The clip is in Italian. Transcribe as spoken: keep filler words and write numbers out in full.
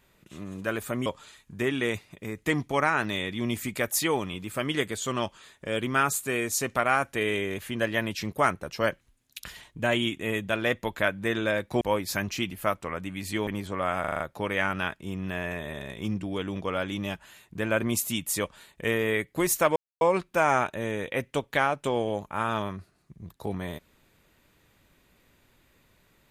dalle famiglie, delle eh, temporanee riunificazioni di famiglie che sono eh, rimaste separate fin dagli anni cinquanta, cioè dai, eh, dall'epoca del poi sancì di fatto la divisione penisola coreana in, eh, in due lungo la linea dell'armistizio. Eh, questa volta eh, è toccato a come